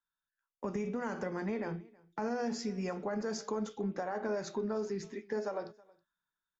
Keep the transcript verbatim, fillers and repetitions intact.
O dit d'una altra manera, ha de decidir amb quants escons comptarà cadascun dels districtes electorals.